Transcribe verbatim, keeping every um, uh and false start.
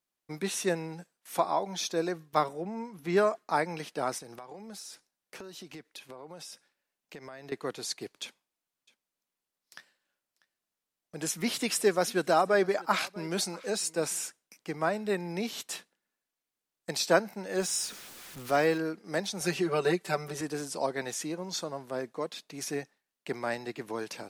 ein bisschen vor Augen stelle, warum wir eigentlich da sind, warum es Kirche gibt, warum es Gemeinde Gottes gibt. Und das Wichtigste, was wir dabei beachten müssen, ist, dass Gemeinde nicht entstanden ist, weil Menschen sich überlegt haben, wie sie das jetzt organisieren, sondern weil Gott diese Gemeinde gewollt hat.